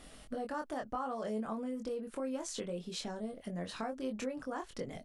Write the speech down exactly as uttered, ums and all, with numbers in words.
"But I got that bottle in only the day before yesterday," he shouted, "and there's hardly a drink left in it."